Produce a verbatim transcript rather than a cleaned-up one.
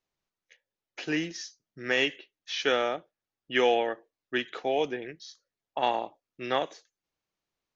Please make sure your recordings are not